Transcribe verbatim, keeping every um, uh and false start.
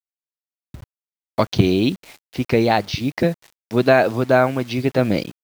Ok, fica aí a dica. Vou dar, vou dar uma dica também.